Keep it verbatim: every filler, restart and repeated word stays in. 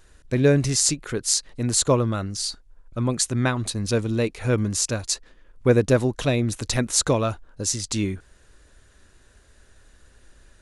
They learned his secrets in the Scholarmans, amongst the mountains over Lake Hermannstadt, where the devil claims the tenth scholar as his due.